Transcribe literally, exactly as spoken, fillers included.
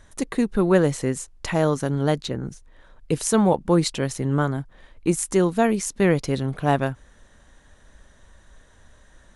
Mister Cooper Willis's Tales and Legends, if somewhat boisterous in manner, is still very spirited and clever.